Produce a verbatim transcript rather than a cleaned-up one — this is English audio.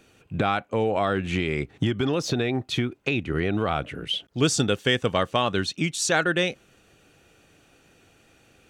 dot org. You've been listening to Adrian Rogers. Listen to Faith of Our Fathers each Saturday